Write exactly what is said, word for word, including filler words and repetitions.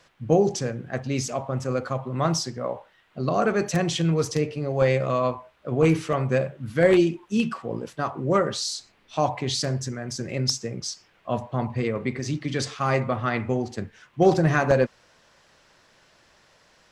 Bolton, at least up until a couple of months ago, a lot of attention was taken away of away from the very equal, if not worse, hawkish sentiments and instincts of Pompeo, because he could just hide behind Bolton. Bolton had that